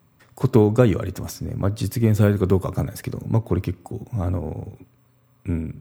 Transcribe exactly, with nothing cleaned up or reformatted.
ことが言われてますね。まあ、実現されるかどうかわかんないですけど、まあ、これ結構、あの、うん、